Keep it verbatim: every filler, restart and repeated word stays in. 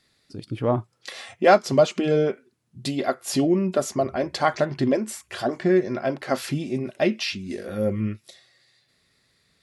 Ist echt nicht wahr? Ja, zum Beispiel die Aktion, dass man einen Tag lang Demenzkranke in einem Café in Aichi ähm,